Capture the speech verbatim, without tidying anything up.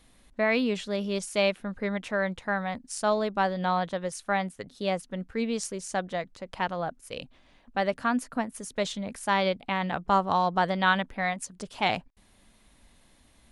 Very usually he is saved from premature interment solely by the knowledge of his friends that he has been previously subject to catalepsy, by the consequent suspicion excited, and, above all, by the non-appearance of decay.